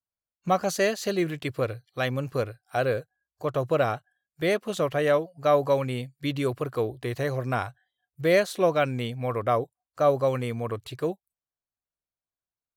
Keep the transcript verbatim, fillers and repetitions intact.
माखासे सेलेब्रिटिफोर, लाइमोनफोर आरो गथ'फोरा बे फोसावथायाव गाव-गावनि भिडिअ'फोरखौ दैथायहरना बे स्लगाननि मददआव गाव-गावनि मददथिखौ